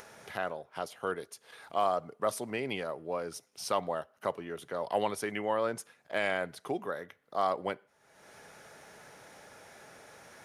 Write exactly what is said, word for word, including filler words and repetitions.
panel has heard it. Um, WrestleMania was somewhere a couple years ago. I want to say New Orleans, and Cool Greg uh, went